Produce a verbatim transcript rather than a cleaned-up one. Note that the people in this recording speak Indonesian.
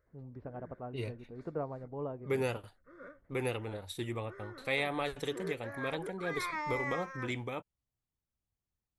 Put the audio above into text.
bisa nggak dapat La Liga yeah. gitu. Itu dramanya bola gitu. Bener, bener, bener. Setuju banget bang. Kayak Madrid aja kan kemarin kan dia habis baru banget beli Mbappe.